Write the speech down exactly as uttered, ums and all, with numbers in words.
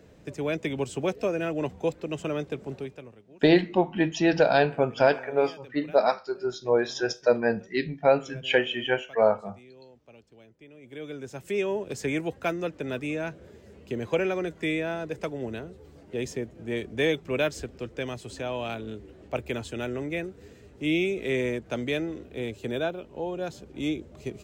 efectivamente que por supuesto va a tener algunos costos, no solamente desde el punto de vista de los recursos. Bild publizierte ein von Zeitgenossen viel beachtetes Neues Testament, ebenfalls in tschechischer Sprache. Y creo que el desafío es seguir buscando alternativas que mejoren la conectividad de esta comuna, y ahí se de, debe explorar, ¿cierto?, el tema asociado al Parque Nacional Longuén, y eh, también eh, generar obras y